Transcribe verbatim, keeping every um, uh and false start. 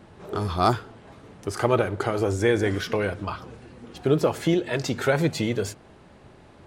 Aha. Das kann man da im Cursor sehr, sehr gesteuert machen. Ich benutze auch viel Anti-Gravity. Das